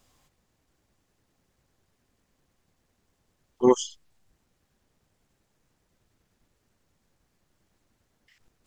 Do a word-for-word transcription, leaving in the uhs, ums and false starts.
Uf,